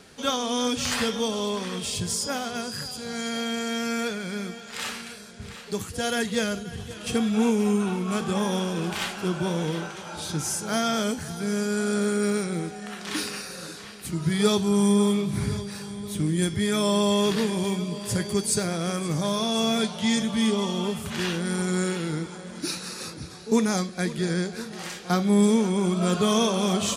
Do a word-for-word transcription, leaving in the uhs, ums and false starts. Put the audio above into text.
داشته باشه سخته دختر اگر که مو نداشته باشه سخته تو بیابون توی بیابون تک و تنها گیر بیافته اونم اگه عمو نداشت